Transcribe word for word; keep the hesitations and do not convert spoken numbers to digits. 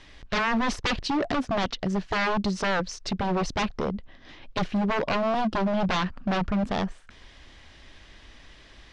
I will respect you as much as a fairy deserves to be respected, if you will only give me back my princess."